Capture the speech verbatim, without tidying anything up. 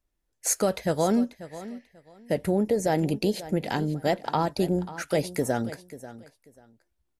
Scott Heron vertonte sein Gedicht mit einem Rap-artigen Sprechgesang.